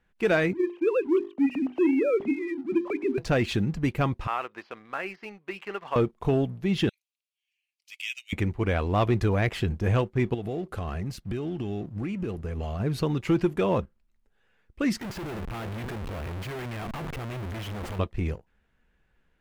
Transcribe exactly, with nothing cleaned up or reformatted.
G'day. Invitation to become part of this amazing beacon of hope called Vision. Together we can put our love into action to help people of all kinds build or rebuild their lives on the truth of God. Please consider the part you can play during our upcoming Vision-a-thon appeal.